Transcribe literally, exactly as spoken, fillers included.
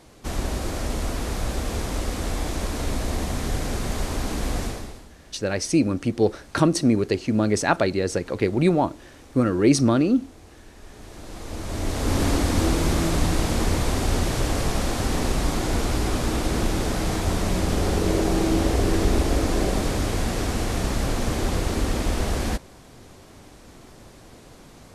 That I see when people come to me with a humongous app idea. It's like, okay, what do you want? You want to raise money?